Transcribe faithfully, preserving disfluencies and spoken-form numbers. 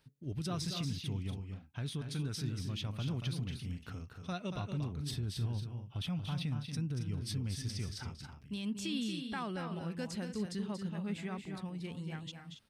我不知道是心理作用还是说真的是有没有效，反正我就是每天一颗。后来二宝跟着我吃了之后，好像发现真的有吃没吃是有差。年纪到了某一个程度之后，可能会需要补充一些营养。